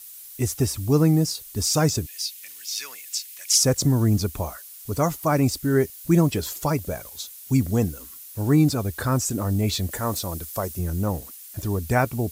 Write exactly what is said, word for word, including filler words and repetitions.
It's this willingness, decisiveness, and resilience that sets Marines apart. With our fighting spirit, we don't just fight battles, we win them. Marines are the constant our nation counts on to fight the unknown. And through adaptable